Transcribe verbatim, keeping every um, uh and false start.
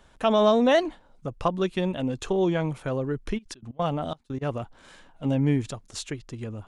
"Come along, then," the publican and the tall young fellow repeated one after the other, and they moved up the street together.